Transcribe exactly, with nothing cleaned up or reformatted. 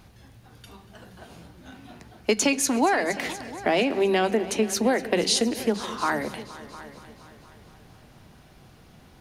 It takes work, right? We know that it takes work, but it shouldn't feel hard.